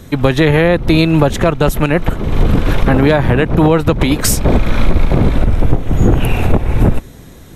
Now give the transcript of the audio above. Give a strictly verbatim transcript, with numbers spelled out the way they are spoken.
बजे है तीन बजकर दस minute and we are headed towards the peaks.